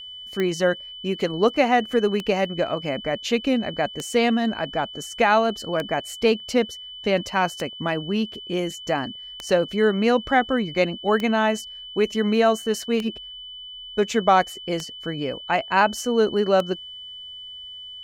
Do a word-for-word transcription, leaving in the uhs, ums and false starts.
freezer. You can look ahead for the week ahead and go, okay, I've got chicken, I've got the salmon, I've got the scallops, oh, I've got steak tips. Fantastic. My week is done. So if you're a meal prepper, you're getting organized with your meals this week, ButcherBox is for you. I absolutely love the